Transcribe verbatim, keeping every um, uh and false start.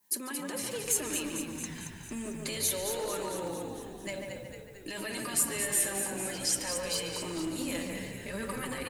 uma renda fixa mesmo, um tesouro, né? Levando em consideração como a gente está hoje a economia, eu recomendaria